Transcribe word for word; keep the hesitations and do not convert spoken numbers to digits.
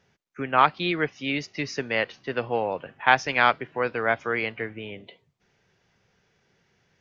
Funaki refused to submit to the hold, passing out before the referee intervened.